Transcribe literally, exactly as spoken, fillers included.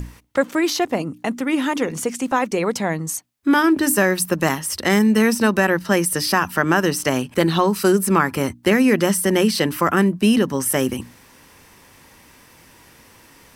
for free shipping and three sixty-five day returns. Mom deserves the best, and there's no better place to shop for Mother's Day than Whole Foods Market. They're your destination for unbeatable savings.